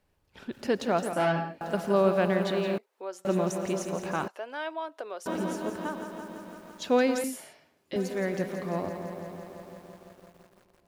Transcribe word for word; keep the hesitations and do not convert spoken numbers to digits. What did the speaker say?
To trust that the flow of energy was the most peaceful path, and I want the most peaceful path. Choice is very difficult.